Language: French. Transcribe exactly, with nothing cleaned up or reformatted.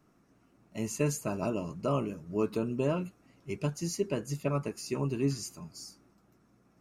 Elle s'installe alors dans le Württemberg et participe à différentes actions de résistance.